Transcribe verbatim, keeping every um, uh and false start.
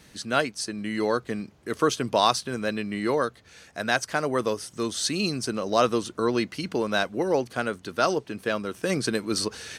these nights in New York, and first in Boston and then in New York, and that's kind of where those those scenes and a lot of those early people in that world kind of developed and found their things. And it was